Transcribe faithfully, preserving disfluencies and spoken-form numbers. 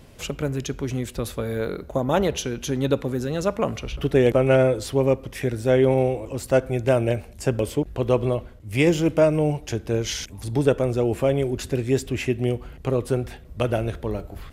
Prędzej czy później w to swoje kłamanie czy, czy niedopowiedzenia zaplączesz. Tutaj jak Pana słowa potwierdzają ostatnie dane C B O S-u. Podobno wierzy Panu, czy też wzbudza Pan zaufanie u czterdziestu siedmiu procent badanych Polaków.